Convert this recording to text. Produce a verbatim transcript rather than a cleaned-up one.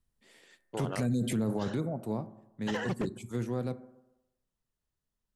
Toute Voilà. l'année, tu la vois devant toi, mais ok, tu veux jouer à la